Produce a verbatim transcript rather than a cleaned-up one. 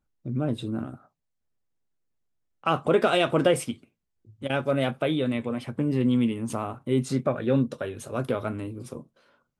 前じゅうなな。あ、これか。いや、これ大好き。いや、これやっぱいいよね。このひゃくにじゅうにミリのさ、エイチディー パワーよんとかいうさ、わけわかんないけどさ。